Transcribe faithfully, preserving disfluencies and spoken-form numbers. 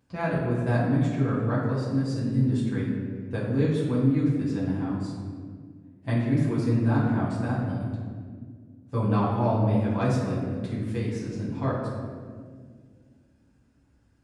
Dad, with that mixture of recklessness and industry that lives when youth is in a house. And youth was in that house that night, though not all may have isolated the two faces and hearts.